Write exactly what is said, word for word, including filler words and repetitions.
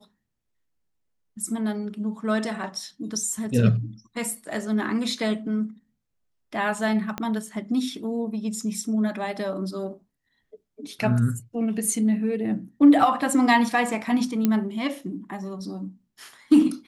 dass man dann genug Leute hat. Und das ist halt so Ja, fest, also eine Angestellten-Dasein hat man das halt nicht. Oh, wie geht's nächsten Monat weiter und so. Ich glaube, das ist mhm. so ein bisschen eine Hürde. Und auch, dass man gar nicht weiß, ja, kann ich denn jemandem helfen? Also so.